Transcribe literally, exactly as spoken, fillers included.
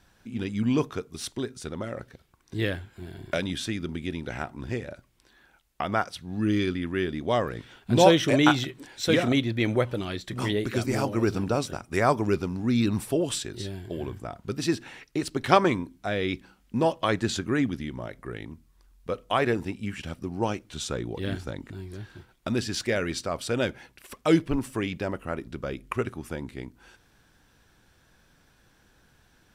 You know, you look at the splits in America, yeah, yeah, and you see them beginning to happen here, and that's really, really worrying. And Not, social media, uh, social yeah. media is being weaponized to create because that the algorithm does that. The algorithm reinforces yeah, all yeah. of that. But this is it's becoming a not. I disagree with you, Mike Green, but I don't think you should have the right to say what yeah, you think. No, exactly. And this is scary stuff. So no, open, free, democratic debate, critical thinking.